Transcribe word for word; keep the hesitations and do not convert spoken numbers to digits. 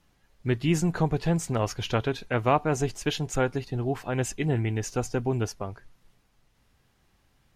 Mit diesen Kompetenzen ausgestattet, erwarb er sich zwischenzeitlich den Ruf eines Innenministers der Bundesbank.